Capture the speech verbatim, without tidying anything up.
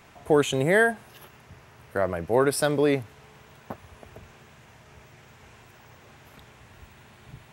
portion here, grab my board assembly.